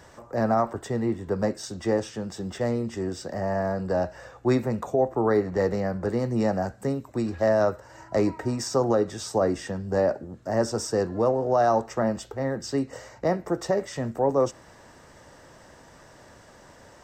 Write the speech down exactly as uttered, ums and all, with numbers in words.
an opportunity to make suggestions and changes, and uh, we've incorporated that in. But in the end, I think we have a piece of legislation that, as I said, will allow transparency and protection for those